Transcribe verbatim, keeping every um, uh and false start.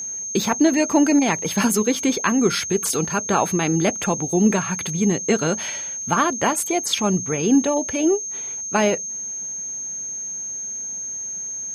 Ich habe eine Wirkung gemerkt. Ich war so richtig angespitzt und habe da auf meinem Laptop rumgehackt wie eine Irre. War das jetzt schon Brain Doping? Weil